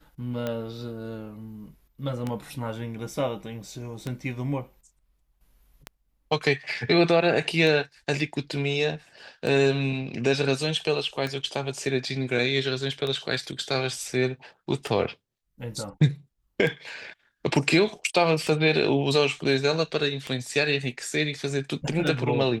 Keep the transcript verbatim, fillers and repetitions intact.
Mas, uh, mas é uma personagem engraçada, tem o seu sentido de humor. Ok, eu adoro aqui a, a dicotomia, hum, das razões pelas quais eu gostava de ser a Jean Grey e as razões pelas quais tu gostavas de ser o Thor. Então, Porque eu gostava de fazer, usar os poderes dela para influenciar, enriquecer e fazer tudo trinta por uma boa. linha.